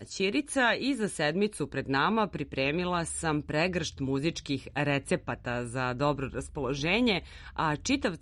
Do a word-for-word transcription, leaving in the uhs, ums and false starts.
Ćirica, i za sedmicu pred nama pripremila sam pregršt muzičkih recepata za dobro raspoloženje, a čitav